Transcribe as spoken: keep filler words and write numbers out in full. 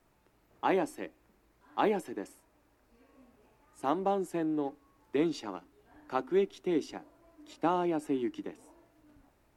綾瀬、綾瀬です。さんばん線の電車は各駅停車北綾瀬行きです。